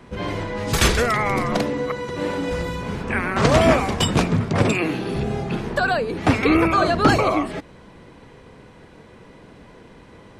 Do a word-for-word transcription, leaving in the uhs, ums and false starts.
トロイ、警察を呼ぶわよ。